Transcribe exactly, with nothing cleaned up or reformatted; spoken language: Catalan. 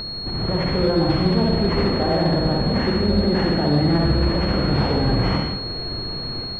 Las programaciones artísticas de los artísticos principales en la vida profesional.